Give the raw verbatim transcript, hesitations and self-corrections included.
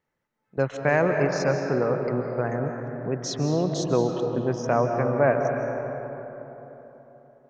The fell is circular in plan with smooth slopes to the south and west.